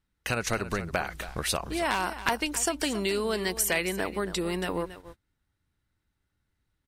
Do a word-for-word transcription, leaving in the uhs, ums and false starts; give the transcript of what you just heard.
kind of try to bring back or something. Yeah, I think something new and exciting that we're doing that we're